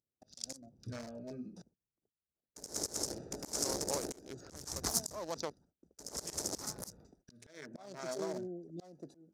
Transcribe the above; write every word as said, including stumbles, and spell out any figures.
Yeah, one. Oh, oh, what's up? Okay, ninety-two, ninety-two.